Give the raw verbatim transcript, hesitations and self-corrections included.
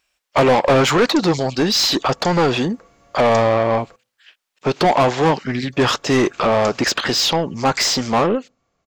Alors, euh, je voulais te demander si, à ton avis, euh, peut-on avoir une liberté euh, d'expression maximale